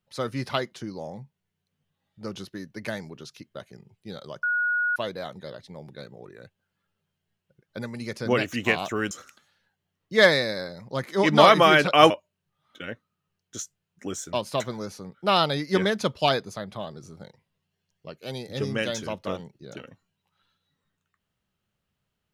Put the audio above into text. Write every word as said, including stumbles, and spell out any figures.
So if you take too long, they'll just be the game will just kick back in, you know, like fade out and go back to normal game audio. And then when you get to the what next if you part, get through? Yeah, yeah, yeah. Like in no, my mind, ta- I'll you know, just listen. Oh, stop and listen. No, no, you're yeah. meant to play at the same time. Is the thing. Like any any games to, I've done, yeah. Doing.